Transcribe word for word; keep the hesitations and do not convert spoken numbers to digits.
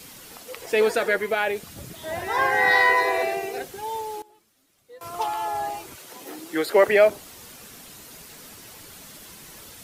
Say what's up, everybody. Hey. Let's go. It's cold. You a Scorpio?